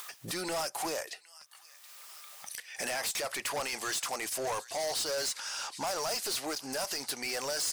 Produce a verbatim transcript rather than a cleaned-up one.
Do not quit. In Acts chapter twenty and verse twenty-four, Paul says, "My life is worth nothing to me unless